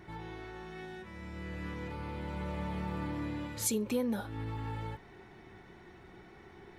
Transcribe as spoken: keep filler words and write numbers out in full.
sintiendo.